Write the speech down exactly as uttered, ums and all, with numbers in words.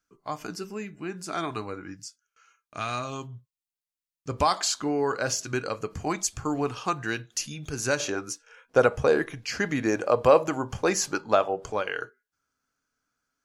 offensively wins. I don't know what it means. Um, the box score estimate of the points per one hundred team possessions that a player contributed above the replacement level player.